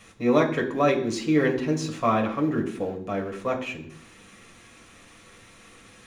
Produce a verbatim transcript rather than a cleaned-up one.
The electric light was here intensified a hundredfold by reflection.